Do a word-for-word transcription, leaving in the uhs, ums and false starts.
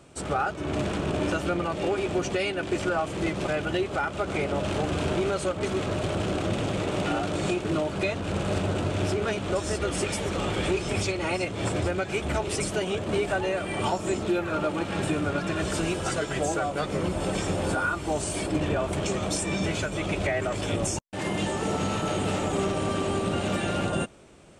Squad. Das heißt, wenn wir dann da irgendwo stehen, ein bisschen auf die Prärie Papa gehen und, und immer so ein bisschen äh, hinten nachgehen, ist immer hinten nachgehen, dann siehst du richtig schön eine. Und wenn wir Glück haben, siehst du da hinten irgendeine Aufwegtürme oder Wolkentürme, was du nicht so hinten so ein Boden auf, so ein Amboss irgendwie aufgeht. Das schaut wirklich geil aus.